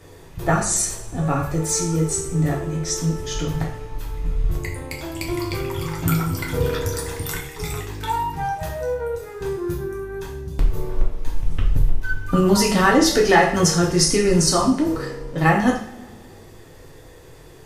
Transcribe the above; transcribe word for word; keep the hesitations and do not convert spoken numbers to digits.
Das erwartet Sie jetzt in der nächsten Stunde. Und musikalisch begleiten uns heute Styrian Songbook, Reinhard